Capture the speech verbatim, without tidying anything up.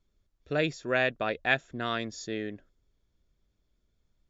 Place red by F nine soon.